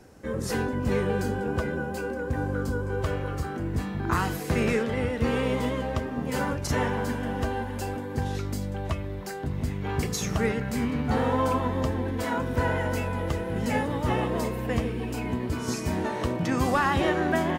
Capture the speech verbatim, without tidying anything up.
Losing you, I feel it in your touch. It's written on your face. Your face. Do I imagine?